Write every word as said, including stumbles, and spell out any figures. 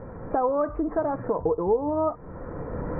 Это очень хорошо. О-о-о.